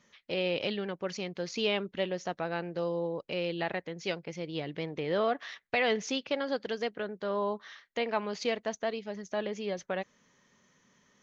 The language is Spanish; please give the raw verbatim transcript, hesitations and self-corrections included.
eh, el uno por ciento siempre lo está pagando eh, la retención, que sería el vendedor, pero en sí que nosotros de pronto tengamos ciertas tarifas establecidas para